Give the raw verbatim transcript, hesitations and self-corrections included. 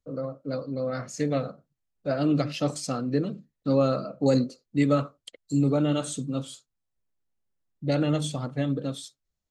لو لو لو هحسبها بأنجح شخص عندنا هو والدي. ليه بقى؟ إنه بنى نفسه بنفسه، بنى نفسه حرفيا بنفسه.